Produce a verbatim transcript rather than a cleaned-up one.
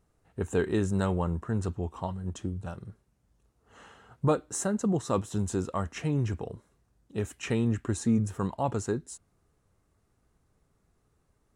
if there is no one principle common to them. But sensible substances are changeable. If change proceeds from opposites,